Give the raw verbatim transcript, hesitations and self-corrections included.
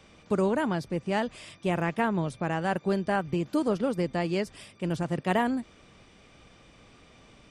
Programa especial que arrancamos para dar cuenta de todos los detalles que nos acercarán